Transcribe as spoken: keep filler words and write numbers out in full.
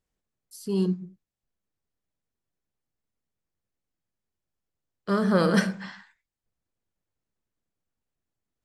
sim. Aham.